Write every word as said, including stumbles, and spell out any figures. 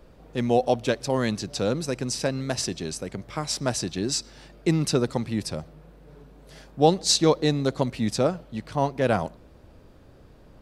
In more object-oriented terms, they can send messages. They can pass messages into the computer. Once you're in the computer, you can't get out.